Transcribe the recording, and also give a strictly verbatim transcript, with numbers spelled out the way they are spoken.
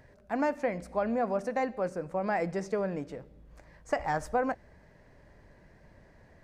And my friends call me a versatile person for my adjustable nature. So as per my